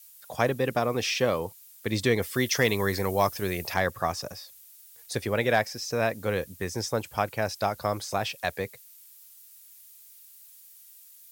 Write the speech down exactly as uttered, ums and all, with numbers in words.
quite a bit about on the show, but he's doing a free training where he's going to walk through the entire process. So if you want to get access to that, go to businesslunchpodcast.com slash epic.